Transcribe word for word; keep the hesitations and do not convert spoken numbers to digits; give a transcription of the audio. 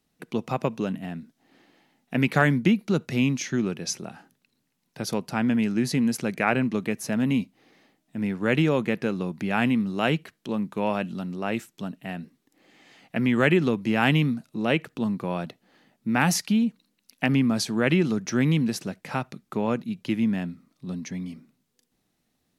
blo papa blan em. Emi karim big bla pain trulo disla. Tas all time emi lusim nisla gaden blo Gethsemane. Emi ready all get lo bianim like blon God lan life blon em. Emi ready lo bianim like blon God. Maski emi mas ready lo dringim nisla cup God I givim em lon dringim.